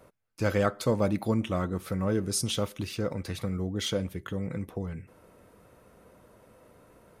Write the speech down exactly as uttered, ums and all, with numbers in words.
Der Reaktor war die Grundlage für neue wissenschaftliche und technologische Entwicklungen in Polen.